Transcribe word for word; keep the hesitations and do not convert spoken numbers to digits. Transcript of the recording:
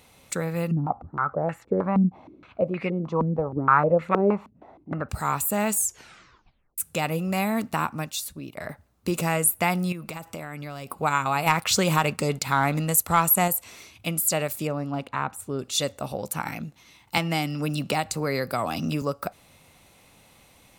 driven, not progress driven. If you can enjoy the ride of life and the process, it's getting there that much sweeter, because then you get there and you're like, wow, I actually had a good time in this process instead of feeling like absolute shit the whole time. And then when you get to where you're going, you look